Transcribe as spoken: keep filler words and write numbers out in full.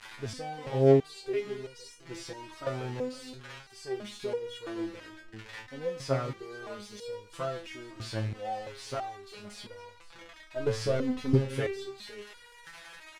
The same old stateliness, the same friendliness, the same stillness reigned there. And inside there was the same furniture, the same walls, sounds, and smells, and the same timid faces.